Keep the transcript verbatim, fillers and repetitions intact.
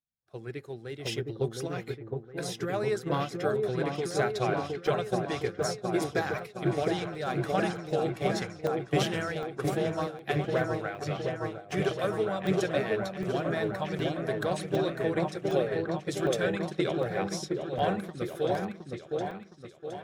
Political leadership political looks leadership like? Australia's master of political satire, Jonathan Biggins, is back, embodying the iconic Paul Keating, visionary, reformer, and rabble-rouser. Due to overwhelming demand, one-man comedy The Gospel According to Paul is returning to the Opera House on the fourth